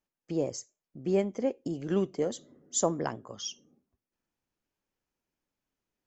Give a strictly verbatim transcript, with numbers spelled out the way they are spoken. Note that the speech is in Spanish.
pies, vientre y glúteos son blancos.